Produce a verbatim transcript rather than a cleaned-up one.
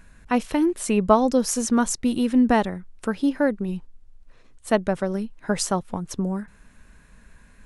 "I fancy Baldos's must be even better, for he heard me," said Beverly, herself once more.